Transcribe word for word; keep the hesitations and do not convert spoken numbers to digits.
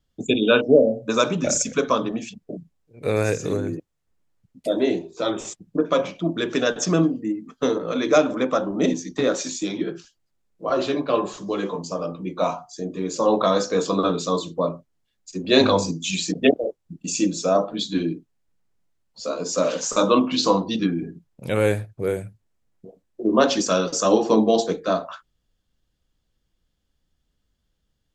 C'est déjà joué, hein. Les arbitres ne sifflaient pas en demi-finale. Ouais, ouais. C'est année, ça ne sifflait pas du tout. Les pénaltys, même, les, les gars ne voulaient pas donner. C'était assez sérieux. Ouais, j'aime quand le football est comme ça, dans tous les cas. C'est intéressant, on caresse personne dans le sens du poil. C'est bien quand c'est dur, c'est bien quand c'est difficile. Ça a plus de, ça, ça, ça donne plus envie de, Ouais, ouais. le match et ça, ça offre un bon spectacle.